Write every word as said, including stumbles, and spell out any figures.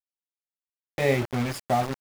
É, então nesse caso